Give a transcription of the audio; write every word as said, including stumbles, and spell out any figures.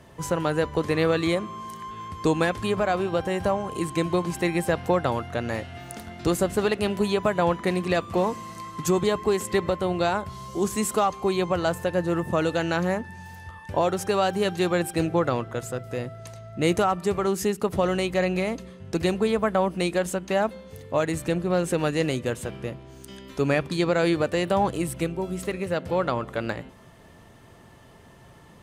शर्मा से आपको देने वाली है। तो मैं आपको ये बार अभी बता देता हूँ इस गेम को किस तरीके से आपको डाउनलोड करना है। तो सबसे पहले गेम को ये बार डाउनलोड करने के लिए आपको जो भी आपको स्टेप बताऊँगा उस चीज़ को आपको ये बार लास्ट तक का जरूर फॉलो करना है और उसके बाद ही आप जो बार इस गेम को डाउनलोड कर सकते हैं। नहीं तो आप जो बार उस चीज़ को फॉलो नहीं करेंगे तो गेम को ये बार डाउनलोड नहीं कर सकते आप और इस गेम की मदद से मज़े नहीं कर सकते। तो मैं आपको ये बार अभी बता देता हूँ इस गेम को किस तरीके से आपको डाउनलोड करना है।